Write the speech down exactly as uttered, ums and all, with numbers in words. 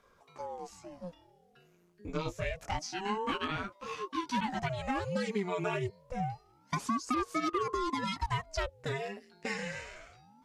どうせいつか死ぬんだから生きることに何の意味もないって。そしたら全てがどうでもよくなっちゃって